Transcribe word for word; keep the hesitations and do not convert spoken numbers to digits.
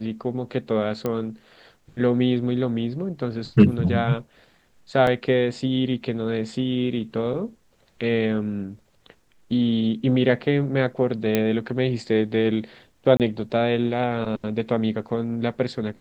y como que todas son lo mismo y lo mismo, entonces uno Ujú. ya sabe qué decir y qué no decir y todo. Em, y, y mira que me acordé de lo que me dijiste de tu anécdota de la, de tu amiga con la persona